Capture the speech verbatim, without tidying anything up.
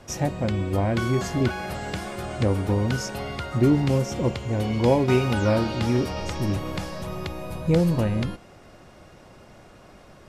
This happens while you sleep. Your bones do most of the going while you sleep. Your brain